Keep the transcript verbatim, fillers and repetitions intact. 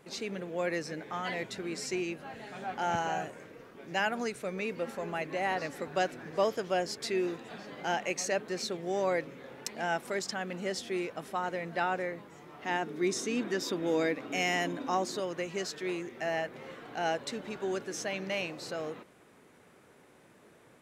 Achievement Award is an honor to receive, uh, not only for me, but for my dad and for both, both of us to uh, accept this award. Uh, first time in history, a father and daughter have received this award, and also the history that uh, two people with the same name. So